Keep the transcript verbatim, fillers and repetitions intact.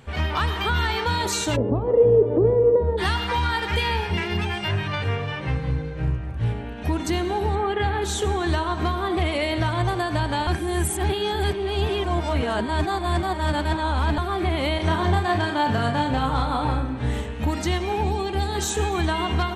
Ay haimă până la moarte, curge murășul la vale, la la la la la, să-i îniroia, la la la la la la la la, la la la la la la la, curge murășul la vale.